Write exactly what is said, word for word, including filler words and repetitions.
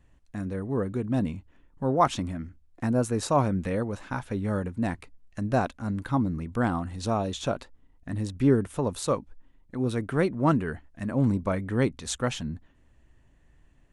and there were a good many, were watching him, and as they saw him there with half a yard of neck, and that uncommonly brown, his eyes shut, and his beard full of soap, it was a great wonder, and only by great discretion.